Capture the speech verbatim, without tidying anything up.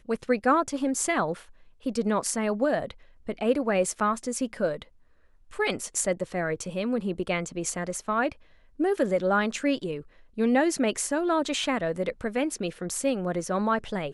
With regard to himself, he did not say a word, but ate away as fast as he could. "Prince," said the fairy to him when he began to be satisfied, "move a little, I entreat you. Your nose makes so large a shadow that it prevents me from seeing what is on my plate."